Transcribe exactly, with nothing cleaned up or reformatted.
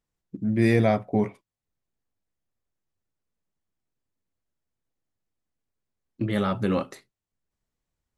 بيلعب كورة. بيلعب دلوقتي.